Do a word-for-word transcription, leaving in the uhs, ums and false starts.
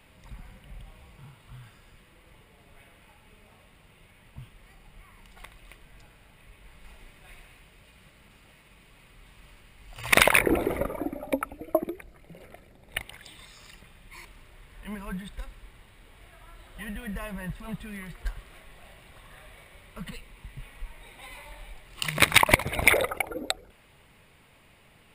Let me hold your stuff. You do a dive and swim to your stuff. Okay.